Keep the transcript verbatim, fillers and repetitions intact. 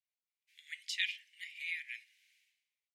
Winter na hÉireann.